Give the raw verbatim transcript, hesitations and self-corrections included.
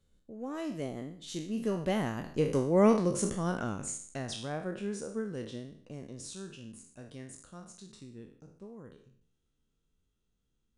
Why, then, should we go back if the world looks upon us as ravagers of religion and insurgents against constituted authority?